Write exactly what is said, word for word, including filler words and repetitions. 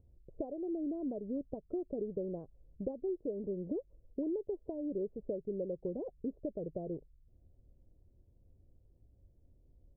సరళమైన మరియు తక్కువ ఖరీదైన డబుల్ చైన్ రింగ్లు ఉన్నత స్థాయి రేసు సైకిళ్లలో కూడా ఇష్టపడతారు.